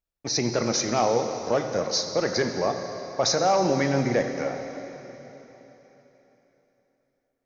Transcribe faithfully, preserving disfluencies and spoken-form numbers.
L'agència internacional, Reuters, per exemple, passarà el moment en directe.